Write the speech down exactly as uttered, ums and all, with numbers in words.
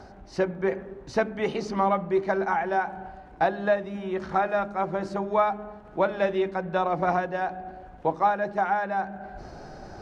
سبح, سبح اسم ربك الأعلى الذي خلق فسوى والذي قدر فهدى. وقال تعالى